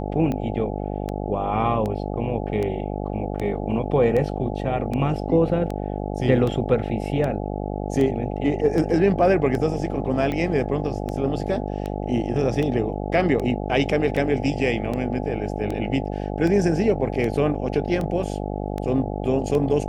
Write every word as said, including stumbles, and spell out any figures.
pum, y yo, wow, es como que, como que uno poder escuchar más cosas sí. de lo superficial. Sí, y es, es bien padre porque estás así con, con alguien y de pronto hace la música y estás así y luego cambio y ahí cambia el cambio el D J, ¿no? Me mete el, este, el, el beat, pero es bien sencillo porque son ocho tiempos, son, son, son dos